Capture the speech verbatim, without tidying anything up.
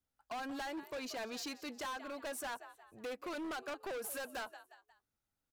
Online पैशां विशीं तूं जागरूक आसा देखून म्हाका खोस जाता.